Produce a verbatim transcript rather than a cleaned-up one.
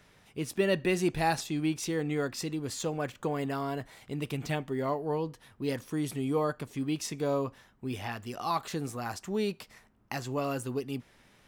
It's been a busy past few weeks here in New York City with so much going on in the contemporary art world. We had Frieze New York a few weeks ago. We had the auctions last week, as well as the Whitney.